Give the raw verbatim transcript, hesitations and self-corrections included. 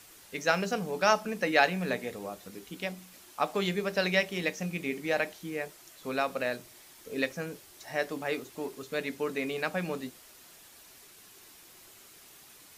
Examination होगा, अपनी तैयारी में लगे रहो आप सभी, ठीक है। आपको ये भी पता चल गया कि इलेक्शन की डेट भी आ रखी है सोलह अप्रैल, तो इलेक्शन है तो भाई उसको उसमें रिपोर्ट देनी है ना भाई मोदी